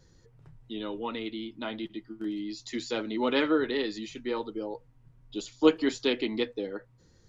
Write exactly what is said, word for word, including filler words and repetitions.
you know, one eighty, ninety degrees, two seventy, whatever it is, you should be able to be able just flick your stick and get there.